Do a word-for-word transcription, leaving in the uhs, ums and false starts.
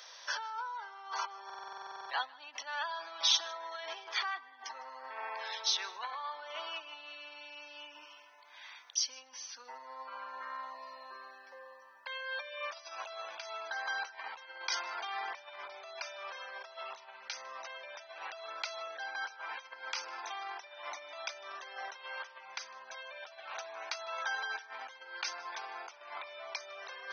让你的路成为坦途，是我唯一倾诉。